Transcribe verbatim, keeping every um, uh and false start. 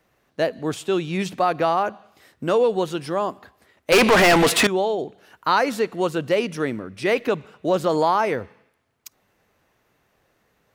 that were still used by God. Noah was a drunk. Abraham was too old. Isaac was a daydreamer. Jacob was a liar.